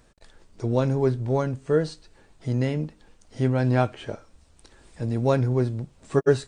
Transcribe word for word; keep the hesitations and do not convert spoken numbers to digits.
The one who was born first, he named Hiranyaksha. And the one who was first